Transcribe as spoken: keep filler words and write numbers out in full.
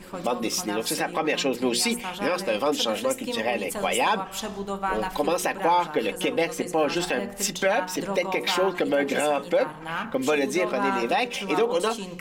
bande dessinée. Donc ça, c'est la première chose. Mais aussi, c'est un vent de changement culturel incroyable. On commence à croire que le Québec, c'est pas juste un petit peuple, c'est peut-être quelque chose comme un grand peuple, comme va le dire René Lévesque. Et donc, on a